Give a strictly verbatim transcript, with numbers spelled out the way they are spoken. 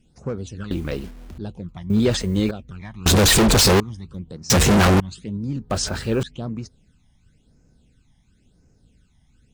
Jueves Daily Mail. La compañía se niega a pagar los doscientos euros de compensación a unos cien mil pasajeros que han visto